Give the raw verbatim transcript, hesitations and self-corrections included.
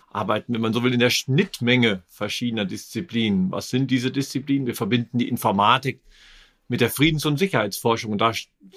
arbeiten, wenn man so will, in der Schnittmenge verschiedener Disziplinen. Was sind diese Disziplinen? Wir verbinden die Informatik mit der Friedens- und Sicherheitsforschung. Und da